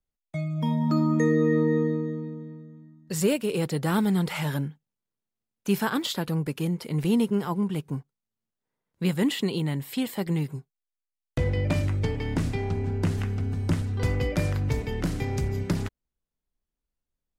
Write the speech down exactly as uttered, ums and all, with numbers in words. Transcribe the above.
Sehr geehrte Damen und Herren, die Veranstaltung beginnt in wenigen Augenblicken. Wir wünschen Ihnen viel Vergnügen.